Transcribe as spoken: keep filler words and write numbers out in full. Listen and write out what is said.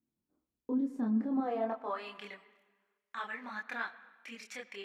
ഒരു സംഘമായാണ് പോയെങ്കിലും അവൾ മാത്രം തിരിച്ചെത്തി.